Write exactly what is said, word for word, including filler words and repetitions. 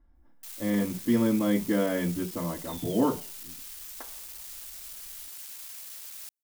and feeling like, uh, and just I'm like, I'm bored.